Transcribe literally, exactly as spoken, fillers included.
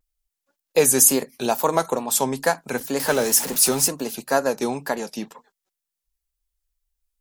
Es decir, la forma cromosómica refleja la descripción simplificada de un cariotipo.